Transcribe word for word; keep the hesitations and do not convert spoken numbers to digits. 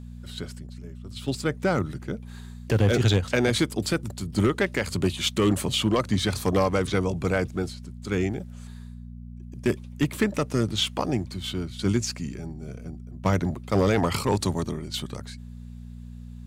F zestien te leveren. Dat is volstrekt duidelijk, hè? Dat heeft en, hij gezegd. En hij zit ontzettend te druk. Hij krijgt een beetje steun van Sunak. Die zegt van, nou, wij zijn wel bereid mensen te trainen. De, ik vind dat de, de spanning tussen Zelensky en, en Biden kan alleen maar groter worden door dit soort acties.